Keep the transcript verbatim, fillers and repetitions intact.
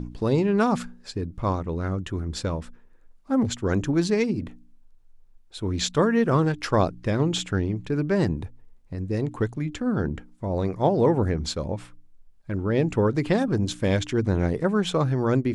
"Plain enough," said Pod aloud to himself. "I must run to his aid." So he started on a trot downstream to the bend, and then quickly turned, falling all over himself, and ran toward the cabins faster than I ever saw him run before.